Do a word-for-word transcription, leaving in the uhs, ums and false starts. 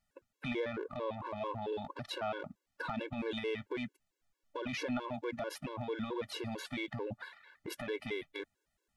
clear हो, अच्छा खाने को मिले, कोई पॉल्यूशन ना हो, कोई डस्ट ना हो, लोग अच्छे हो, स्वीट हो, इस तरह के